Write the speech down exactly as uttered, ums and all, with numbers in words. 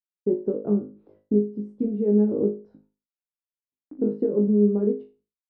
Je to, a my s tím žijeme od, prostě od malička.